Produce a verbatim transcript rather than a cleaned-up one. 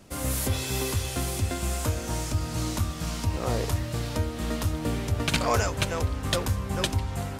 Alright. Oh no, no, no, no.